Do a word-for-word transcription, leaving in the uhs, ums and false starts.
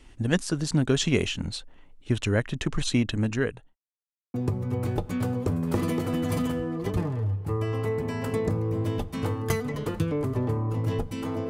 In the midst of these negotiations, he was directed to proceed to Madrid.